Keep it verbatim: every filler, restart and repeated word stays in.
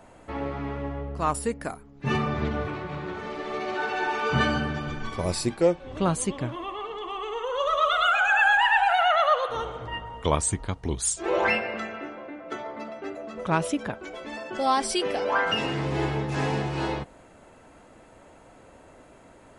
Klasika. Klasika. Klasika. Klasika plus. Klasika. Klasika.